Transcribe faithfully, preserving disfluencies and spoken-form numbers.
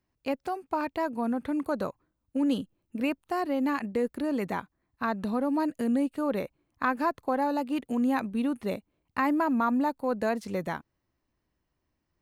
ᱮᱛᱚᱢ ᱯᱟᱦᱴᱟ ᱜᱚᱱᱚᱴᱷᱚᱱ ᱠᱚᱫᱚ ᱩᱱᱤ ᱜᱨᱮᱯᱛᱟᱨ ᱨᱮᱱᱟᱜ ᱰᱟᱠᱨᱟ ᱞᱮᱫᱟ ᱟᱨ ᱫᱷᱚᱨᱚᱢᱟᱱ ᱟᱹᱱᱟᱹᱭᱠᱟᱹᱣ ᱨᱮ ᱟᱜᱷᱟᱛ ᱠᱚᱨᱟᱣ ᱞᱟᱹᱜᱤᱫ ᱩᱱᱤᱭᱟᱜ ᱵᱤᱨᱩᱫᱽ ᱨᱮ ᱟᱭᱢᱟ ᱢᱟᱢᱞᱟ ᱠᱚ ᱫᱚᱨᱡ ᱞᱮᱫᱟ ᱾